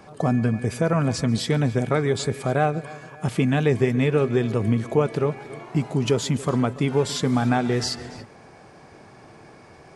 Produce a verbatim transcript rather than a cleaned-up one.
Cuando empezaron las emisiones de Radio Sefarad a finales de enero del dos mil cuatro y cuyos informativos semanales